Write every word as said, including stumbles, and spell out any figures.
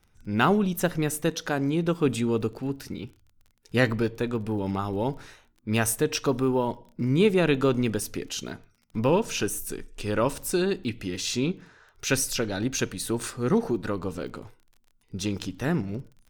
Na ulicach miasteczka nie dochodziło do kłótni. Jakby tego było mało, miasteczko było niewiarygodnie bezpieczne, bo wszyscy kierowcy i piesi przestrzegali przepisów ruchu drogowego. Dzięki temu